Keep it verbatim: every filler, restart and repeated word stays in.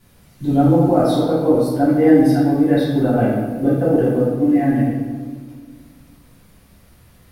Durangoko azokako standean izango dira eskuragai, baita gure webgunean ere.